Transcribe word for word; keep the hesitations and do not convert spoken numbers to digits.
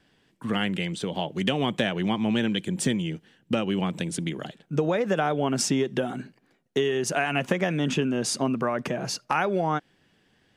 grind games to a halt. We don't want that. We want momentum to continue, but we want things to be right. The way that I want to see it done is, and I think I mentioned this on the broadcast, I want